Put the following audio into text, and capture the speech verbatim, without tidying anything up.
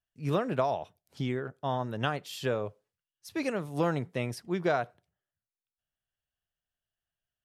you learn it all here on the night show. Speaking of learning things, we've got